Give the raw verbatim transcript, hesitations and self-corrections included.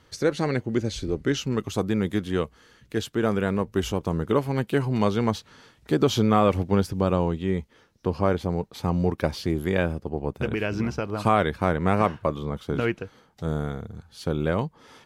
Στρέψαμε την εκπομπή, θα σας ειδοποιήσουμε, με Κωνσταντίνο Κίτζιο και Σπύρο Ανδριανό πίσω από τα μικρόφωνα και έχουμε μαζί μας και τον συνάδελφο που είναι στην παραγωγή, το Χάρη Σαμου... Σαμουρκασίδη, δεν θα το πω ποτέ. Δεν πειράζει, είναι Σαρδάμ. Χάρη, Χάρη, με αγάπη πάντως να ξέρεις. Ε, σε λέω.